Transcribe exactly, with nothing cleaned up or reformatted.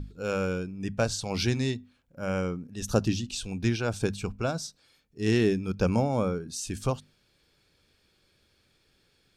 euh, n'est pas sans gêner euh, les stratégies qui sont déjà faites sur place, et notamment euh, s'efforce